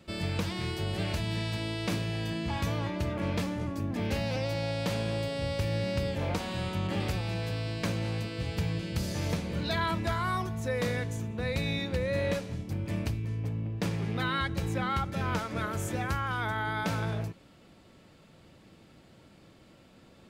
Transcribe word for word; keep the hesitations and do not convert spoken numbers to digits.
By my side,